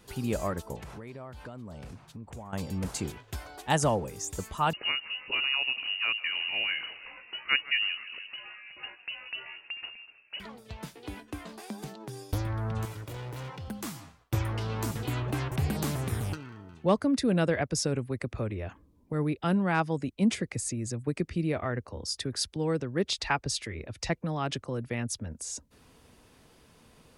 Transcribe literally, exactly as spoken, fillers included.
Wikipedia article, Radar, Gun Lane, from Kwai and Matu. As always, the pod... Welcome to another episode of Wikipedia, where we unravel the intricacies of Wikipedia articles to explore the rich tapestry of technological advancements.